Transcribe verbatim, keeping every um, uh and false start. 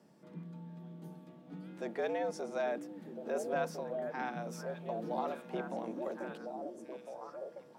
The good news is that this vessel has a lot of people on board.